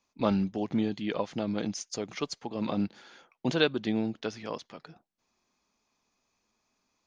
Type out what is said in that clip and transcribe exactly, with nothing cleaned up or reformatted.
Man bot mir die Aufnahme ins Zeugenschutzprogramm an, unter der Bedingung, dass ich auspacke.